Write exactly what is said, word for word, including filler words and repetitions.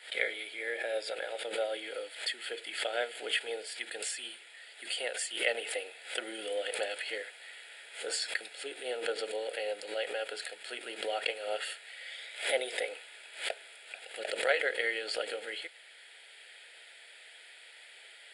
area here has an alpha value of two fifty-five, which means you can see, you can't see anything through the light map here. This is completely invisible, and the light map is completely blocking off anything. But the brighter areas, like over here,